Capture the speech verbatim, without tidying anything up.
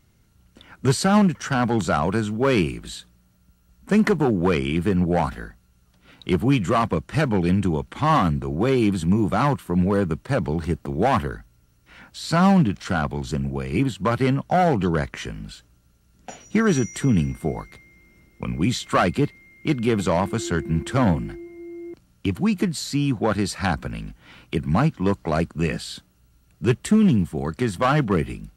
The sound travels out as waves. Think of a wave in water. If we drop a pebble into a pond, the waves move out from where the pebble hit the water. Sound travels in waves, but in all directions. Here is a tuning fork. When we strike it, it gives off a certain tone. If we could see what is happening, it might look like this. The tuning fork is vibrating.